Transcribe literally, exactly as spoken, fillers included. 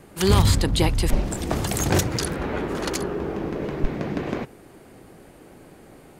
We've lost objective.